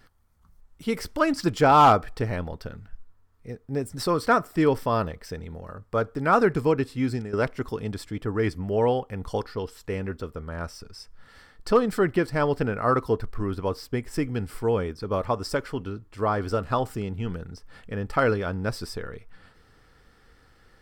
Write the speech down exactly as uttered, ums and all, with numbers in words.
he explains the job to Hamilton. It, and it's, so it's not theophonics anymore, but now they're devoted to using the electrical industry to raise moral and cultural standards of the masses. Tillingford gives Hamilton an article to peruse about Sigmund Freud's, about how the sexual drive is unhealthy in humans and entirely unnecessary.